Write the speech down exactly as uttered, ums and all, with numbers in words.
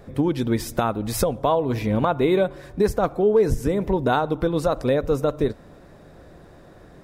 Do estado de São Paulo, Jean Madeira, destacou o exemplo dado pelos atletas da terceira